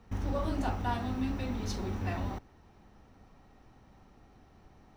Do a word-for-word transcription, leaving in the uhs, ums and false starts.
กูก็เพิ่งจับได้ว่าไม่ไม่มีชู้อีกแล้ว